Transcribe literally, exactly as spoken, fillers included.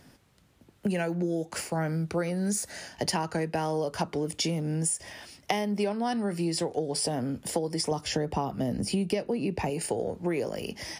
you know, walk from Bryn's, a Taco Bell, a couple of gyms. And the online reviews are awesome for this luxury apartments. You get what you pay for, really.